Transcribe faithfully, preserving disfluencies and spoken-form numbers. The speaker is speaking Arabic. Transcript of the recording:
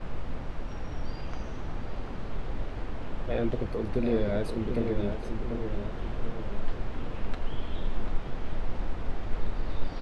يعني انت كنت قلت لي عايز كمبيوتر جديد.